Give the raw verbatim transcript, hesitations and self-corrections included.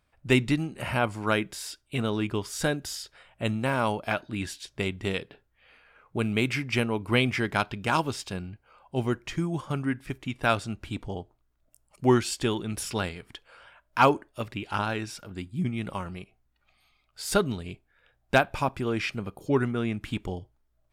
They didn't have rights in a legal sense, and now, at least, they did. When Major General Granger got to Galveston, over two hundred fifty thousand people were still enslaved, out of the eyes of the Union Army. Suddenly, that population of a quarter million people